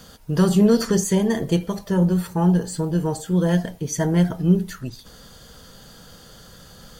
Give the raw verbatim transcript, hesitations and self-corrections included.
Dans une autre scène, des porteurs d'offrandes sont devant Surer et sa mère Mutwi.